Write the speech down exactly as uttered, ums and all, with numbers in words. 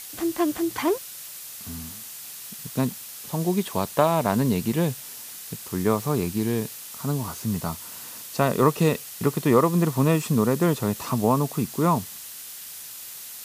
탕탕탕탕? 음, 그러니까 선곡이 좋았다라는 얘기를 돌려서 얘기를 하는 것 같습니다. 자, 이렇게 이렇게 또 여러분들이 보내주신 노래들 저희 다 모아놓고 있고요.